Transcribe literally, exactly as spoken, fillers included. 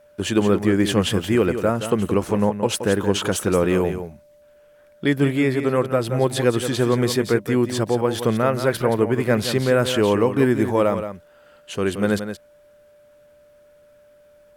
Το σύντομο δελτίο ειδήσεων σε δύο λεπτά, στο μικρόφωνο ο Στέργος Καστελορίου. Λειτουργίες για τον εορτασμό της εκατοστής εβδομής επετείου της απόβασης των Άντζαξ πραγματοποιήθηκαν σήμερα σε ολόκληρη τη χώρα. Σε ορισμένες